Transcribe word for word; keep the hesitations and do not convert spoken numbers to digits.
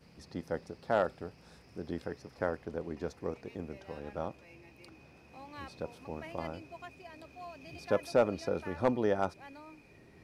These defects of character, the defects of character that we just wrote the inventory about in steps four and five. And step seven says we humbly ask